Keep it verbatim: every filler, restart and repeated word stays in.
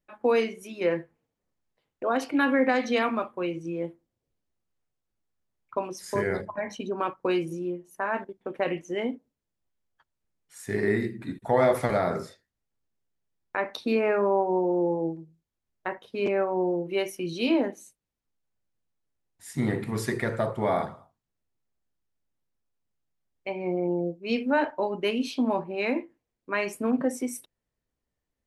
A poesia. Eu acho que na verdade é uma poesia, como se fosse Certo. parte de uma poesia, sabe o que eu quero dizer? Sei. E qual é a frase? Aqui eu, aqui eu vi esses dias. Sim, é que você quer tatuar. É, viva ou deixe morrer, mas nunca se esqueça.